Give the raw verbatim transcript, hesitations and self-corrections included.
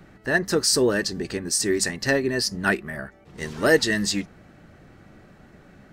then took Soul Edge and became the series' antagonist, Nightmare. In Legends, you